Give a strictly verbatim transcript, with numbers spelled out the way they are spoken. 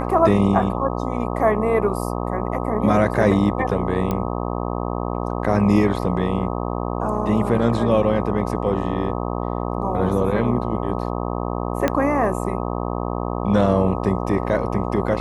Aquela, Tem aquela de carneiros. Carne, é carneiros? É Maracaípe Carneiro? também, Carneiros também. Tem Ah, Fernando de Noronha também que você pode ir. Fernando de nossa, Noronha é muito Fernando. bonito. Você conhece? Não, tem que ter, ca- tem que ter o